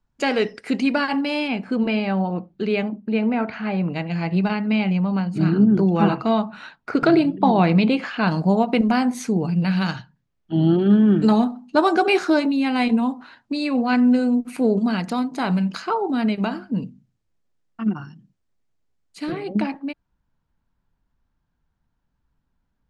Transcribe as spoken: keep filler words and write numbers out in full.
ใช่เลยคือที่บ้านแม่คือแมวเลี้ยงเลี้ยงแมวไทยเหมือนกันนะคะที่บ้านแม่เลี้ยงประมาณอืสามมตัวค่ะแล้วก็คืออืก็เลี้ยงปล่อยมไม่ได้ขังเพราะว่าเป็นบ้านสวนนะคะอืมเนาะแล้วมันก็ไม่เคยมีอะไรเนาะมีอยู่วันหนึ่งฝูงหมาจรจัดมันเข้ามาในบ้านค่ะใช่โอ้กัดแมว